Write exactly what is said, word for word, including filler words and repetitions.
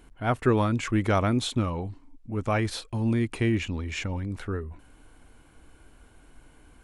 After lunch, we got on snow, with ice only occasionally showing through.